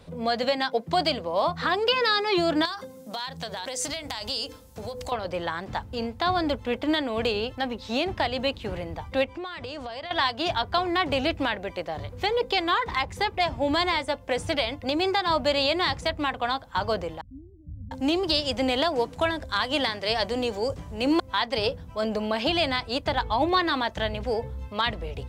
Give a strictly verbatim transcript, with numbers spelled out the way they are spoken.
ಮದುವೆನ ಒಪ್ಪೋದಿಲ್ವೋ ಹಂಗೆ ನಾನು ಇವ್ರನ್ನ ಭಾರತದ ಪ್ರೆಸಿಡೆಂಟ್ ಆಗಿ ಒಪ್ಕೊಳ್ಳೋದಿಲ್ಲ ಅಂತ. ಇಂತ ಒಂದು ಟ್ವೀಟ್ ನ ನೋಡಿ ನಾವ್ ಏನ್ ಕಲಿಬೇಕು ಇವರಿಂದ? ಟ್ವೀಟ್ ಮಾಡಿ ವೈರಲ್ ಆಗಿ ಅಕೌಂಟ್ ನ delete ಮಾಡ್ಬಿಟ್ಟಿದ್ದಾರೆ. When you can not accept A woman as a president, ನಿಮ್ಮಿಂದ ನಾವು ಬೇರೆ ಏನು ಅಕ್ಸೆಪ್ಟ್ ಮಾಡ್ಕೊಳಕ್ ಆಗೋದಿಲ್ಲ. ನಿಮ್ಗೆ ಇದನ್ನೆಲ್ಲ ಒಪ್ಕೊಳಕ್ ಆಗಿಲ್ಲ ಅಂದ್ರೆ ಅದು ನೀವು ನಿಮ್ಮ, ಆದ್ರೆ ಒಂದು ಮಹಿಳೆನ ಈ ತರ ಅವಮಾನ ಮಾತ್ರ ನೀವು ಮಾಡಬೇಡಿ.